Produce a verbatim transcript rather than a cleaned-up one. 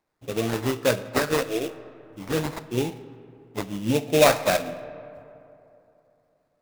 C'est dans les états du Guerrero, du Jalisco et du Michoacán.